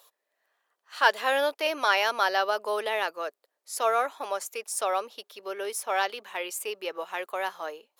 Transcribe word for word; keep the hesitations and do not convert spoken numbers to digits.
সাধাৰণতে মায়া মালাৱা গৌলা ৰাগত স্বৰৰ সমষ্টিত স্বৰম শিকিবলৈ চৰালি ভাৰিচেই ব্যৱহাৰ কৰা হয়।